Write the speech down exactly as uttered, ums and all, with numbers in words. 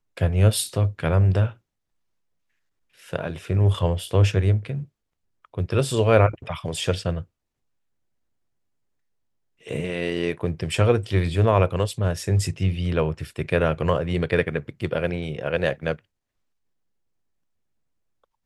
كان يا اسطى الكلام ده في ألفين وخمستاشر يمكن. كنت لسه صغير، عندي بتاع خمستاشر سنة. إيه، كنت مشغل التلفزيون على قناة اسمها سينسي تي في، لو تفتكرها، قناة قديمة كده كانت بتجيب أغاني أغاني أجنبي.